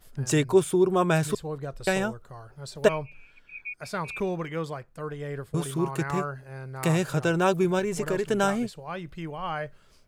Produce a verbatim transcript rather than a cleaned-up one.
जेको सूर मां महसूस कयां सूर किथे कंहिं ख़तरनाक बीमारी जे करे त नाहे।